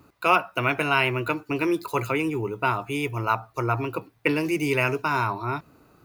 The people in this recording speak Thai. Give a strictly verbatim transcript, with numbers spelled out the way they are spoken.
ก็ แต่ไม่เป็นไร มันก็ มันก็มีคนเขายังอยู่หรือเปล่าพี่ ผลลัพธ์ ผลลัพธ์มันก็เป็นเรื่องที่ดีแล้วหรือเปล่า ฮะ?